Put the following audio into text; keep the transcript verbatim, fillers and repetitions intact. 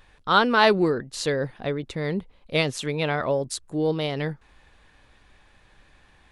"On my word, sir," I returned, answering in our old school manner.